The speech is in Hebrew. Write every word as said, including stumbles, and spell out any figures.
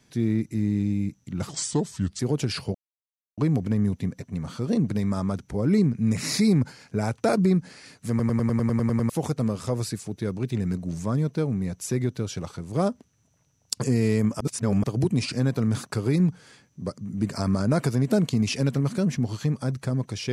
היא לחשוף יצירות של שחורים או בני מיעוטים אתניים אחרים, בני מעמד פועלים, נכים, להט"בים, ומהפוך את המרחב הספרותי הבריטי למגוון יותר ומייצג יותר של החברה. התרבות נשענת על מחקרים, המענק הזה ניתן כי היא נשענת על מחקרים שמוכיחים עד כמה קשה